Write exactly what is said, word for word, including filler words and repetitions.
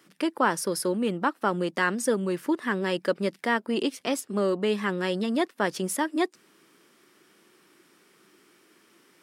Kết quả xổ số miền Bắc vào mười tám giờ mười phút hàng ngày, cập nhật K Q X S M B hàng ngày nhanh nhất và chính xác nhất.